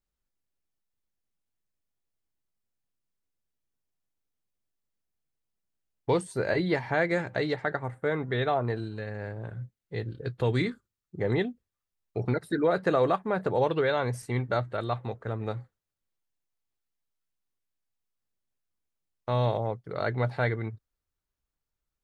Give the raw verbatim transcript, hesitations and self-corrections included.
بص، اي حاجه اي حاجه حرفيا بعيده عن ال ال- الطبيخ. جميل. وفي نفس الوقت لو لحمه تبقى برضه بعيده عن السمين بقى بتاع اللحمه والكلام ده. اه اه، بتبقى اجمد حاجه بالنسبه.